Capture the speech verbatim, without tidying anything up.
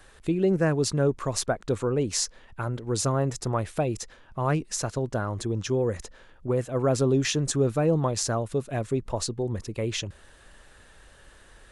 Feeling there was no prospect of release, and resigned to my fate, I settled down to endure it, with a resolution to avail myself of every possible mitigation.